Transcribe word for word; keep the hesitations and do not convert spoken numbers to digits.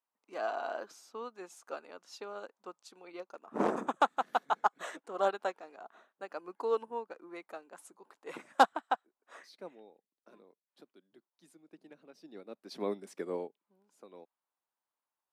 いやー、そうですかね。私はどっちも嫌かな。取られた感が、なんか向こうの方が上感がすごくて。しかもあのちょっとルッキズム的な話にはなってしまうんですけど、うん、その